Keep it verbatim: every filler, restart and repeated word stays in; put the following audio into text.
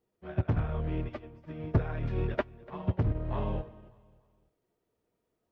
How many M Cs I eat up?